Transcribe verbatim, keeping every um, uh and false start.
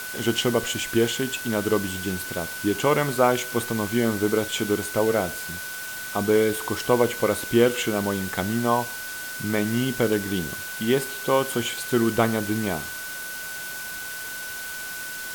że trzeba przyspieszyć i nadrobić dzień strat. Wieczorem zaś postanowiłem wybrać się do restauracji, aby skosztować po raz pierwszy na moim Camino menu Pellegrino. Jest to coś w stylu dania dnia.